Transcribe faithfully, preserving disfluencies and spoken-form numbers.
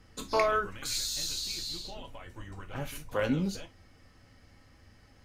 Barks. Have friends?